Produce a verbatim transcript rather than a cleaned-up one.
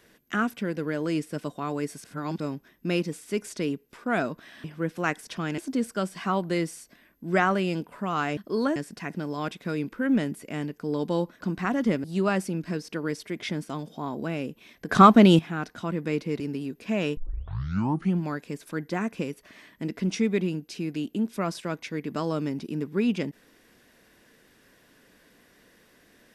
after the release of Huawei's smartphone Mate sixty Pro reflects China. Let's discuss how this rallying cry led to technological improvements and global competitiveness. U S imposed restrictions on Huawei. The company had cultivated in the U K, European markets for decades and contributing to the infrastructure development in the region.